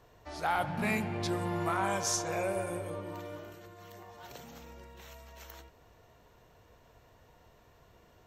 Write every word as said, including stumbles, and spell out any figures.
I think to myself,